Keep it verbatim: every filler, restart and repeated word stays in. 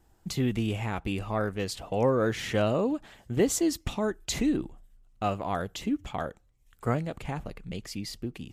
to the Happy Harvest Horror Show. This is part two of our two-part Growing Up Catholic Makes You Spooky